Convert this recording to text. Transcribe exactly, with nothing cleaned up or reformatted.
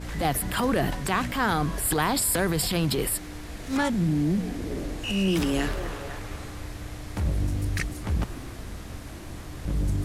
That's coda.com slash service changes. Madden Media.